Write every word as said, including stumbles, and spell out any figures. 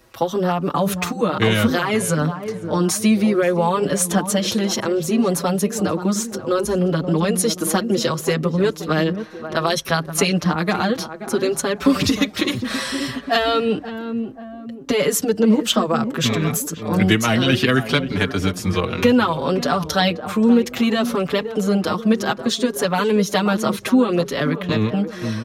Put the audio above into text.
gesprochen haben, auf Tour, ja. auf Reise. Und Stevie Ray Vaughan ist tatsächlich am siebenundzwanzigsten August neunzehnhundertneunzig, das hat mich auch sehr berührt, weil da war ich gerade zehn Tage alt zu dem Zeitpunkt irgendwie. ähm, der ist mit einem Hubschrauber abgestürzt. Mhm. Und, in dem eigentlich Eric Clapton hätte sitzen sollen. Genau, und auch drei Crewmitglieder von Clapton sind auch mit abgestürzt. Er war nämlich damals auf Tour mit Eric Clapton. Mhm.